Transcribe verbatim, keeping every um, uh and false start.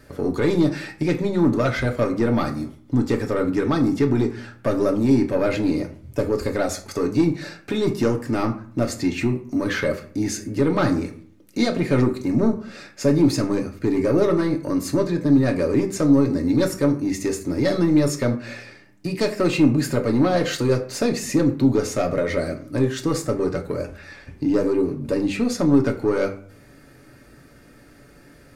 в Украине и как минимум два шефа в Германии. Ну, те, которые в Германии, те были поглавнее и поважнее. Так вот, как раз в тот день прилетел к нам навстречу мой шеф из Германии. И я прихожу к нему, садимся мы в переговорной, он смотрит на меня, говорит со мной на немецком, естественно, я на немецком. И как-то очень быстро понимает, что я совсем туго соображаю. Говорит, что с тобой такое? И я говорю, да ничего со мной такое.